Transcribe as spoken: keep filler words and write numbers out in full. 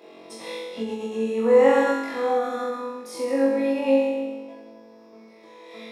He will come to bring